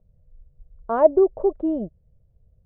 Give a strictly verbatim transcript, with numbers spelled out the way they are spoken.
আর দুঃখ কি?